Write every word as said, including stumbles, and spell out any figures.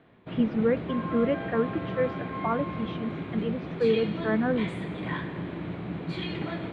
His work included caricatures of politicians and illustrated journalism.